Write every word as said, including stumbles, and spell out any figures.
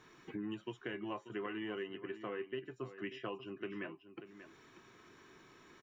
Не спуская глаз с револьвера и не переставая пятиться, вскричал джентльмен.